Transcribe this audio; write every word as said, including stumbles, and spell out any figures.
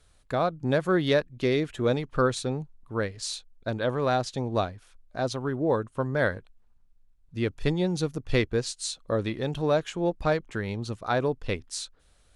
God never yet gave to any person grace and everlasting life as a reward for merit. The opinions of the papists are the intellectual pipe dreams of idle pates.